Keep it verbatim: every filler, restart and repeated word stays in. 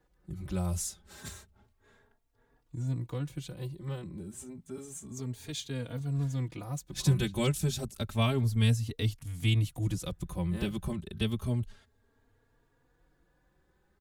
im Glas. Wie so ein Goldfisch eigentlich immer, das ist, das ist so ein Fisch, der einfach nur so ein Glas bekommt. Stimmt, der Goldfisch hat aquariumsmäßig echt wenig Gutes abbekommen. Ja. Der bekommt, der bekommt